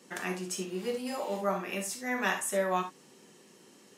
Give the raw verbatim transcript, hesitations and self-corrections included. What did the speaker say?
I G T V video over on my Instagram at Sarah Walker.